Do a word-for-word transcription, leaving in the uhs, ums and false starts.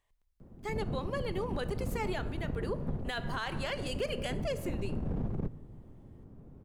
తన బొమ్మలను మొదటిసారి అమ్మినప్పుడు నా భార్య ఎగిరి గంతేసింది.